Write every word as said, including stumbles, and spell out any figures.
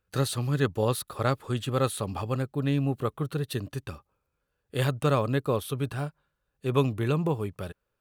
ଯାତ୍ରା ସମୟରେ ବସ୍ ଖରାପ ହୋଇଯିବାର ସମ୍ଭାବନାକୁ ନେଇ ମୁଁ ପ୍ରକୃତରେ ଚିନ୍ତିତ, ଏହାଦ୍ୱାରା ଅନେକ ଅସୁବିଧା ଏବଂ ବିଳମ୍ବ ହୋଇପାରେ।